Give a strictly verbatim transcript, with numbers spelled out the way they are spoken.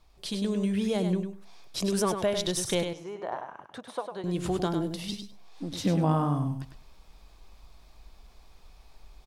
qui nous nuit à nous, qui nous empêche de se réaliser à toutes sortes de niveaux dans notre vie.